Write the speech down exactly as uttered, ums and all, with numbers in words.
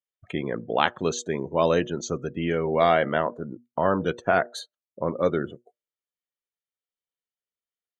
and blacklisting while agents of the D O I mounted armed attacks on others.